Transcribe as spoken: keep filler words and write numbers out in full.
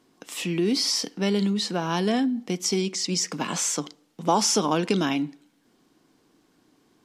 Flüsse auswählen bzw. Gewässer. Wasser allgemein.